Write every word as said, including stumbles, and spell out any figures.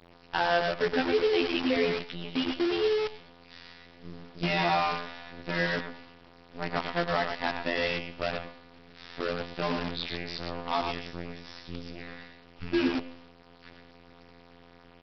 Uh, for some reason they seem very easy to me. Yeah, they're like a Hard Rock Cafe, but for the film industry, so obviously it's easier. Hmm.